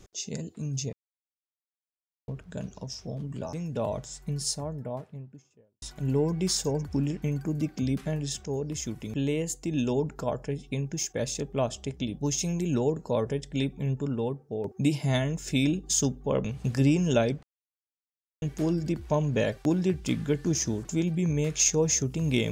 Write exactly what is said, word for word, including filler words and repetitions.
Shell inject gun of foam glass, using darts, insert dart into shells, load the soft bullet into the clip and restore the shooting. Place the load cartridge into special plastic clip, pushing the load cartridge clip into load port. The hand feel superb. Green light. And pull the pump back. Pull the trigger to shoot. Will be make sure shooting game.